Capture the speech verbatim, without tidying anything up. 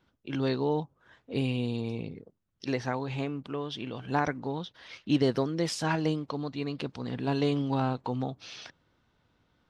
y luego eh, les hago ejemplos y los largos y de dónde salen, cómo tienen que poner la lengua, cómo